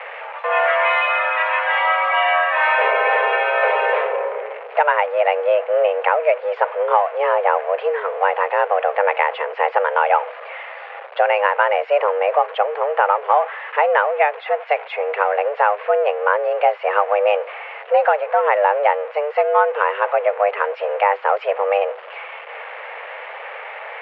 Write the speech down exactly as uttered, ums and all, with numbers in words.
今日係二零二五年九月二十五號，以下由胡天恒為大家報道今日嘅詳細新聞內容。總理艾巴尼斯同美國總統特朗普喺紐約出席全球領袖歡迎晚宴嘅時候會面，呢個亦都係兩人正式安排下個月會談前嘅首次碰面。